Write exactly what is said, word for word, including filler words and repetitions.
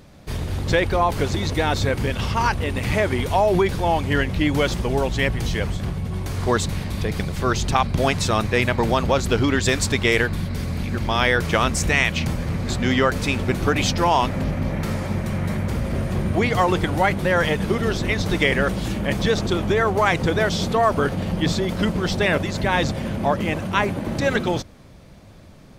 Take off because these guys have been hot and heavy all week long here in Key West for the World Championships. Of course, taking the first top points on day number one was the Hooters instigator, Peter Meyer, John Stanch. This New York team's been pretty strong. We are looking right there at Hooters instigator, and just to their right, to their starboard, you see Cooper Standard. These guys are in identical